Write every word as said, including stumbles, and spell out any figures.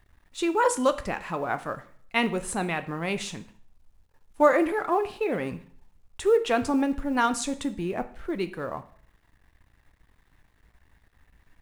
She was looked at, however, and with some admiration, for in her own hearing two gentlemen pronounced her to be a pretty girl.